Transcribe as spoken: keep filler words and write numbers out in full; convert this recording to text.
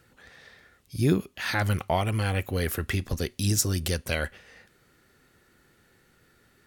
You have an automatic way for people to easily get there.